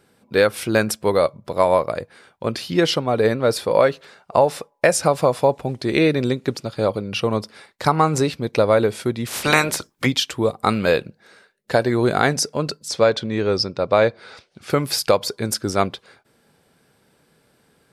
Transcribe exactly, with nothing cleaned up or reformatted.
der Flensburger Brauerei. Und hier schon mal der Hinweis für euch, auf s h v v punkt d e, den Link gibt's nachher auch in den Shownotes, kann man sich mittlerweile für die Flens Beach Tour anmelden. Kategorie eins und zwei Turniere sind dabei, fünf Stops insgesamt.